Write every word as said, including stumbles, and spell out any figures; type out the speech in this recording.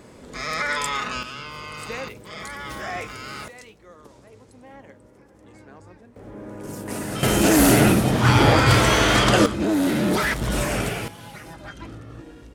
Steady. Hey, steady, girl. Hey, what's the matter? You smell something?